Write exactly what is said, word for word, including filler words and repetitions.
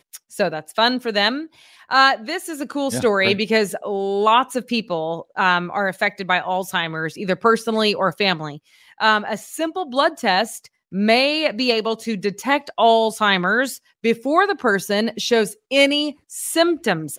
So that's fun for them. Uh, this is a cool yeah, story right. because lots of people um, are affected by Alzheimer's, either personally or family. Um, a simple blood test may be able to detect Alzheimer's before the person shows any symptoms